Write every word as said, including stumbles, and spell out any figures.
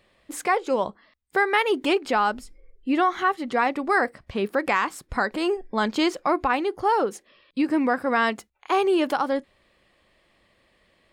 Schedule. For many gig jobs, you don't have to drive to work, pay for gas, parking, lunches, or buy new clothes. You can work around any of the other